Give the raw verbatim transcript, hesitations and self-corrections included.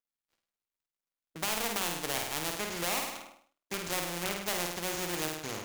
Va romandre en aquest lloc fins al moment de la seva jubilació.